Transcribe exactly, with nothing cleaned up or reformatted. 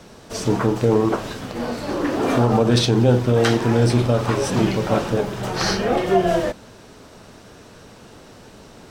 Suntem formă descendentă, ultimele rezultate, din păcate,